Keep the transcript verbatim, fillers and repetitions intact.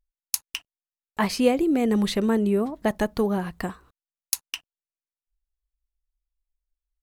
Aciari mena mũcemanio gatatũ gaka.